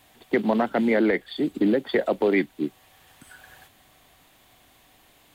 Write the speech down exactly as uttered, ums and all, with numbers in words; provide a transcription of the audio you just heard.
και μονάχα μία λέξη, η λέξη απορρίπτει.